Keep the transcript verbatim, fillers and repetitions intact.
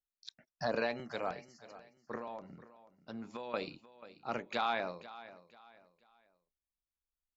Er enghraifft, bron yn fwy ar gael.